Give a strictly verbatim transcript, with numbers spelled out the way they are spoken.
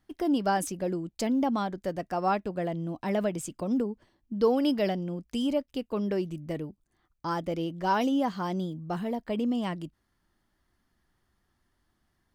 ಅನೇಕ ನಿವಾಸಿಗಳು ಚಂಡಮಾರುತದ ಕವಾಟುಗಳನ್ನು ಅಳವಡಿಸಿಕೊಂಡು ದೋಣಿಗಳನ್ನು ತೀರಕ್ಕೆ ಕೊಂಡೊಯ್ದಿದ್ದರು, ಆದರೆ ಗಾಳಿಯ ಹಾನಿ ಬಹಳ ಕಡಿಮೆಯಾಗಿತ್ತು.